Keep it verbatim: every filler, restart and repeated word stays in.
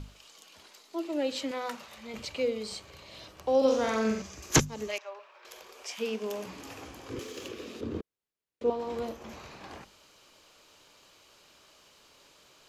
operational, and it goes all around a Lego table. All of it.